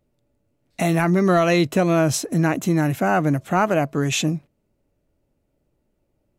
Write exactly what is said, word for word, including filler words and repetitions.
And I remember Our Lady telling us in nineteen ninety-five in a private apparition,